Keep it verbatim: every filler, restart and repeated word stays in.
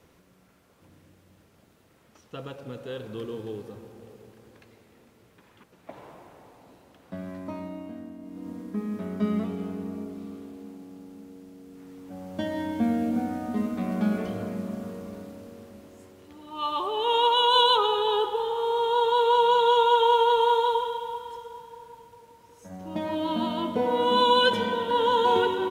Stabat Mater dolorosa.